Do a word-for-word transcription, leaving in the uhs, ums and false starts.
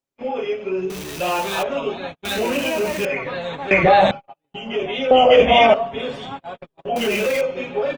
உங்கள் இதயத்தில்